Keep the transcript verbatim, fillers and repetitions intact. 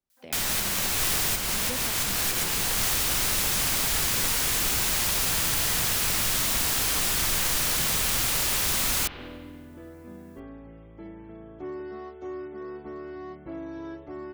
there.